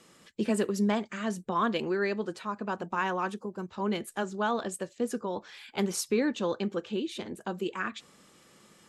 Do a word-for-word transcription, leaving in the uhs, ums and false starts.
because it was meant as bonding. We were able to talk about the biological components as well as the physical and the spiritual implications of the action.